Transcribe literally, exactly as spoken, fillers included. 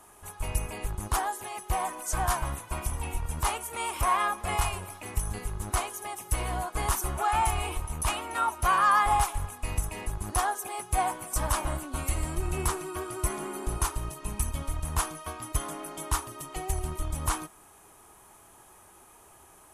Loves me better, makes me happy, makes me feel this way. Ain't nobody loves me better than you.